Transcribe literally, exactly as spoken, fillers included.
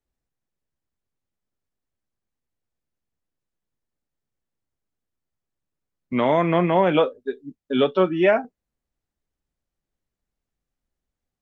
No, no, no, el, o- el otro día,